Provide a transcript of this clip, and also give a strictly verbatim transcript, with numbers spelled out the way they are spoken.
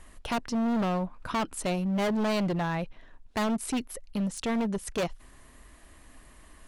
Captain Nemo, Conseil, Ned Land, and I found seats in the stern of the skiff.